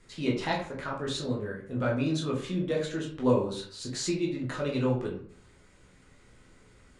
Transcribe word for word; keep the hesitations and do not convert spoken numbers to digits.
He attacked the copper cylinder, and by means of a few dexterous blows, succeeded in cutting it open.